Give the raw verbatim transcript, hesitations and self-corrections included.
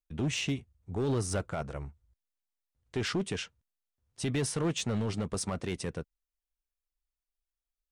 Ведущий, голос за кадром. Ты шутишь? Тебе срочно нужно посмотреть этот.